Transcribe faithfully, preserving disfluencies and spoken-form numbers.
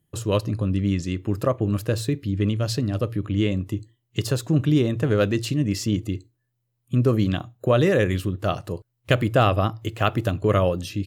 Su hosting condivisi, purtroppo uno stesso I P veniva assegnato a più clienti e ciascun cliente aveva decine di siti. Indovina qual era il risultato? Capitava, e capita ancora oggi,